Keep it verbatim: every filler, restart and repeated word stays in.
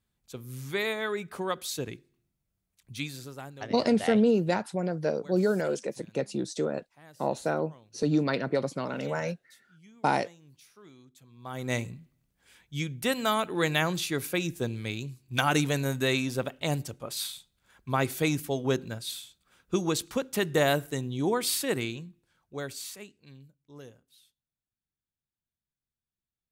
It's a very corrupt city. Jesus says, I know. Well, and for me, that's one of the, well, your nose gets gets used to it also. So you might not be able to smell it anyway. But true to my name. You did not renounce your faith in me, not even in the days of Antipas, my faithful witness, who was put to death in your city where Satan lives.